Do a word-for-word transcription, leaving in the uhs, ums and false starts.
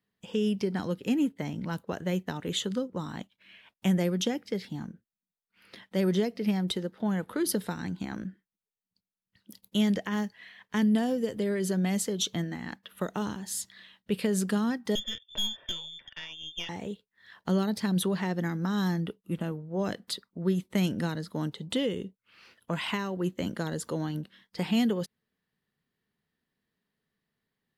he did not look anything like what they thought he should look like, and they rejected him. They rejected him to the point of crucifying him. And I, I know that there is a message in that for us, because God doesn't say. A lot of times we'll have in our mind, you know, what we think God is going to do, or how we think God is going to handle us.